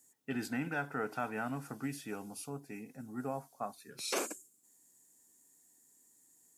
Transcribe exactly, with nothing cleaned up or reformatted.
It is named after Ottaviano Fabrizio Mossotti and Rudolf Clausius.